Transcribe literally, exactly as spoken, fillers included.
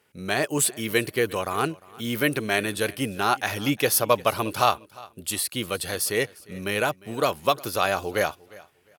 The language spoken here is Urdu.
میں اس ایونٹ کے دوران ایونٹ مینیجر کی نااہلی کے سبب برہم تھا جس کی وجہ سے میرا پورا وقت ضائع ہو گیا۔